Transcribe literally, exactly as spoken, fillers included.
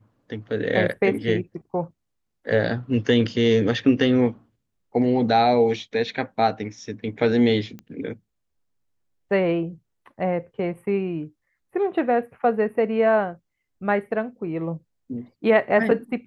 Tem que fazer. É É, tem que. específico. É, não tem que. Acho que não tem como mudar ou até escapar. Tem que ser, tem que fazer mesmo, entendeu? Sei. É, porque se, se não tivesse que fazer, seria mais tranquilo. E é- essa Mas, disciplina